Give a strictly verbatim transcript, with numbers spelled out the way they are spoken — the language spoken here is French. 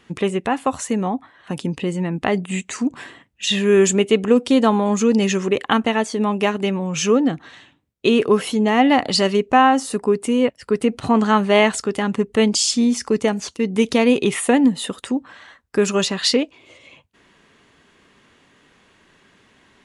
me plaisait pas forcément, enfin qui me plaisait même pas du tout. Je, je m'étais bloquée dans mon jaune et je voulais impérativement garder mon jaune. Et au final, j'avais pas ce côté, ce côté prendre un verre, ce côté un peu punchy, ce côté un petit peu décalé et fun surtout que je recherchais.